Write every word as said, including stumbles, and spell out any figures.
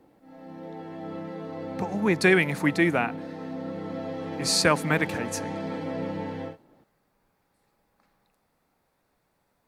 But all we're doing if we do that is self-medicating.